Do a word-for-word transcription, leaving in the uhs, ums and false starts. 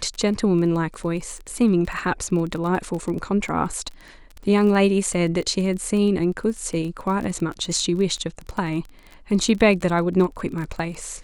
soft, gentlewoman-like voice, seeming perhaps more delightful from contrast, the young lady said that she had seen and could see quite as much as she wished of the play, and she begged that I would not quit my place.